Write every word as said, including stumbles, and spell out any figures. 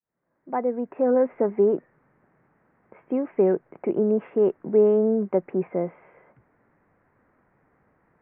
But the retailer surveyed still failed to initiate weighing the pieces.